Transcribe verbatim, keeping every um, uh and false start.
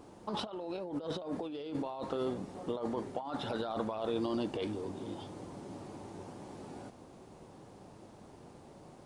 पाँच साल हो गए हुड्डा साहब को यही बात लगभग पांच हजार बार इन्होंने कही होगी।